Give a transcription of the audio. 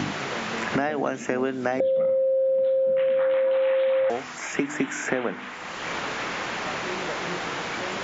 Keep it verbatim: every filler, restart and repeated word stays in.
nine one seven nine six six seven.